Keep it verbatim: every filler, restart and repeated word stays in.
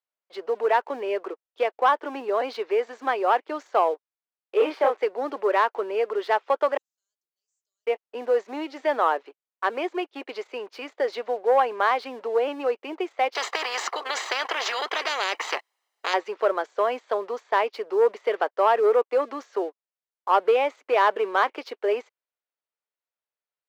do buraco negro, que é quatro milhões de vezes maior que o Sol. Este é o segundo buraco negro já fotografado em dois mil e dezenove. A mesma equipe de cientistas divulgou a imagem do M oitenta e sete asterisco no centro de outra galáxia. As informações são do site do Observatório Europeu do Sul. O B S P abre Marketplace